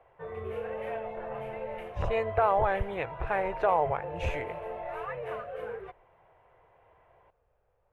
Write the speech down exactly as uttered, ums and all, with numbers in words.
先到外面拍照玩雪。